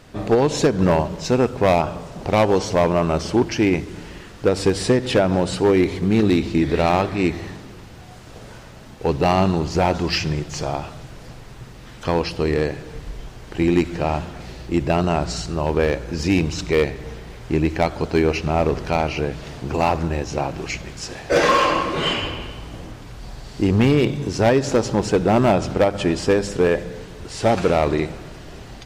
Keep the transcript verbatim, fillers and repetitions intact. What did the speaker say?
Posebno crkva pravoslavna nas uči da se sećamo svojih milih i dragih o danu zadušnica, kao što je prilika i danas na ove zimske, ili kako to još narod kaže, glavne zadušnice. I mi zaista smo se danas, braćo i sestre, sabrali